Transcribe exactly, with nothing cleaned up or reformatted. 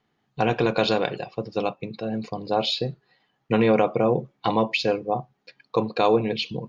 Ara que la casa vella fa tota la pinta d'enfonsar-se, no n'hi haurà prou amb observar com cauen els murs.